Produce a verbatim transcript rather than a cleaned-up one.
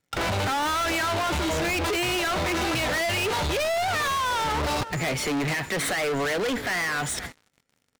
Oh, y'all want some sweet tea? Y'all fixing to get ready? Yeah! Okay, so you have to say really fast,